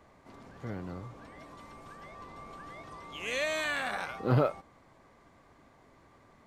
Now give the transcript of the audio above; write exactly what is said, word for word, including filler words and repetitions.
Fair enough. Yeah!